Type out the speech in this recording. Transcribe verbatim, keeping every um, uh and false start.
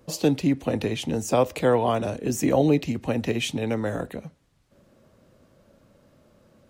Charleston Tea Plantation in South Carolina is the only tea plantation in America.